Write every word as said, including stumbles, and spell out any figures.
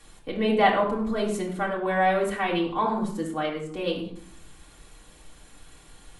It made that open place in front of where I was hiding almost as light as day.